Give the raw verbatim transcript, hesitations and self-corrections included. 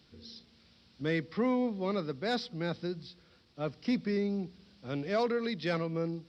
may prove one of the best methods of keeping an elderly gentleman